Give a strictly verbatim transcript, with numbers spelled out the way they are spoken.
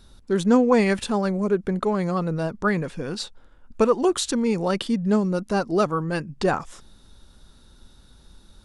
There's no way of telling what had been going on in that brain of his, but it looks to me like he'd known that that lever meant death.